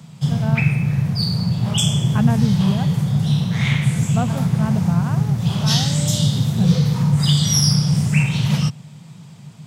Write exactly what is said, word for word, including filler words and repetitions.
äh, analysiert, was das gerade war, weil ich könnte.